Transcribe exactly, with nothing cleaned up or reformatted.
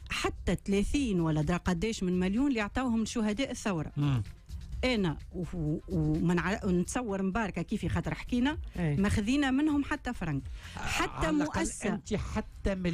حتى ثلاثين ولا درا قداش من مليون اللي عطاوهم لشهداء الثورة. مم. أنا ونتصور مباركة كيف خاطر حكينا ماخذينا منهم حتى فرنك حتى مؤسسة أنت حتى